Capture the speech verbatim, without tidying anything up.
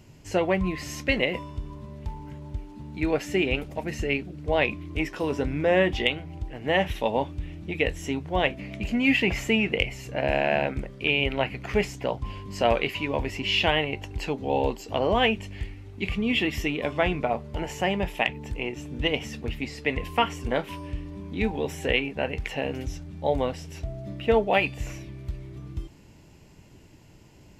So when you spin it, you are seeing obviously white. These colours are merging, and therefore you get to see white. You can usually see this um, in like a crystal. So if you obviously shine it towards a light, you can usually see a rainbow, and the same effect is this. If you spin it fast enough, you will see that it turns almost pure white.